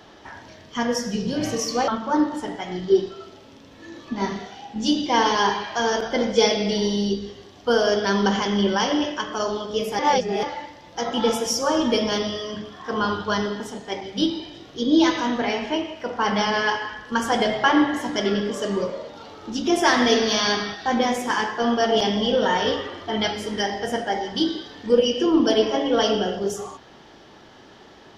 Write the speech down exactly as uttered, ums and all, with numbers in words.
harus jujur sesuai kemampuan peserta didik. Nah, jika e, terjadi penambahan nilai atau mungkin saja e, tidak sesuai dengan kemampuan peserta didik, ini akan berefek kepada masa depan peserta didik tersebut. Jika seandainya pada saat pemberian nilai terhadap peserta didik, guru itu memberikan nilai bagus,